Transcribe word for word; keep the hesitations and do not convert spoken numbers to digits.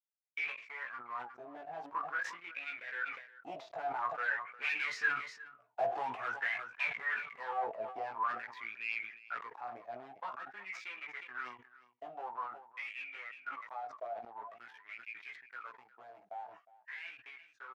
And it has progressively gotten better and better each time out there. Ryan Nelson, I think, has that upward arrow again right next to his name, like a Tommy Henry. But I think he's still in the through in the run, in the new class guy in the rotation ranking, just because I think Brandon Bass has been so